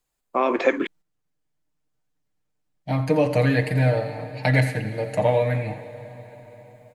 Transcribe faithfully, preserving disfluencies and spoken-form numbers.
اه بتحب. اه بتبقى طريقة كده، حاجة في الطراوة منه.